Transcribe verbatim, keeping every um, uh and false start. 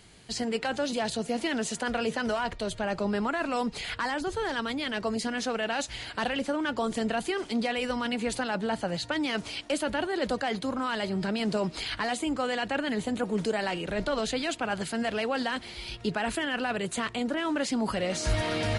Sindicatos y asociaciones están realizando actos para conmemorarlo. A las doce de la mañana, Comisiones Obreras ha realizado una concentración, ya ha leído un manifiesto en la Plaza de España. Esta tarde le toca el turno al Ayuntamiento. A las cinco de la tarde en el Centro Cultural Aguirre. Todos ellos para defender la igualdad y para frenar la brecha entre hombres y mujeres.